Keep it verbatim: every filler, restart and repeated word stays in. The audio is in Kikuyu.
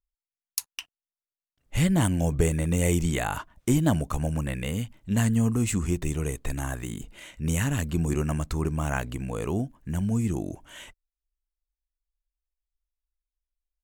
Hena ng'ombe nene ya iria ĩna mũkamo mũnene na nyondo icuhĩte irorete na thĩ. Nĩ ya rangi mũirũ na matũrĩ ma rangi mwerũ na mũirũ.